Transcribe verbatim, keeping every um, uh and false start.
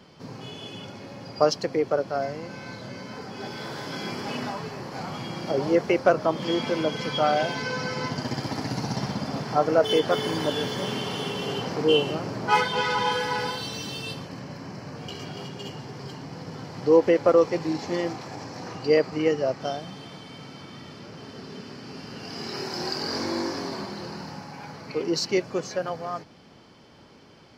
First paper का है और ये पेपर कंप्लीट लग चुका है। अगला पेपर तीन बजे से शुरू होगा। दो पेपरों के बीच में गैप दिया जाता है। तो इसके क्वेश्चनों का